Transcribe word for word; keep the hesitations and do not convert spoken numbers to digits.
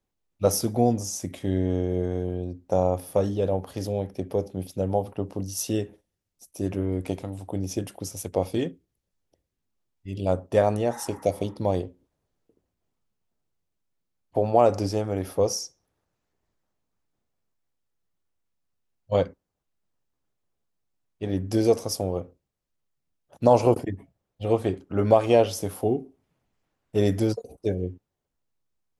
La seconde, c'est que t'as failli aller en prison avec tes potes, mais finalement, avec le policier, c'était le quelqu'un que vous connaissiez, du coup, ça s'est pas fait. Et la dernière, c'est que t'as failli te marier. Pour moi, la deuxième, elle est fausse. Ouais. Et les deux autres, elles sont vraies. Non, je refais. Je refais. Le mariage, c'est faux. Et les deux autres, c'est vrai.